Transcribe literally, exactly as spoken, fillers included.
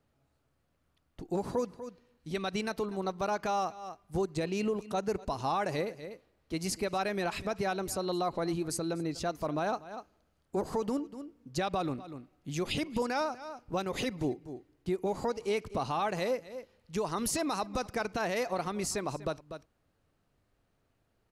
तो उहुद ये मदीनतुल मुनव्वरा का वो जलीलुल कद्र पहाड़ है कि जिसके बारे में रहमत आलम सल्लल्लाहु अलैहि वसल्लम ने इरशाद फरमाया, उहुदुन जबलुन युहिब्बुना व नुहिब्बु, कि उहुद एक पहाड़ है जो हमसे मोहब्बत करता है और हम इससे मोहब्बत